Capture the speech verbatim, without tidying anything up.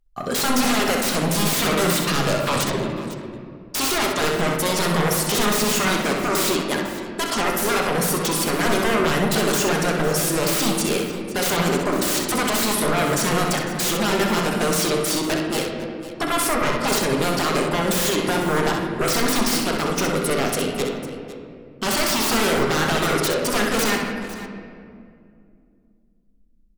好的，甚至它的成绩是有 百分之六十 的报酬率。接下来德国这间公司就像是说一个故事一样，在投资了公司之前，它能够完整的说完这个公司的细节，再说它的故事，这个就是所谓我们现在讲区块链化的分析的基本面。这个是我课程里面教的公式跟模板，我相信是会帮助我们做到这一点。好，所以其实也有达到到这这堂课下。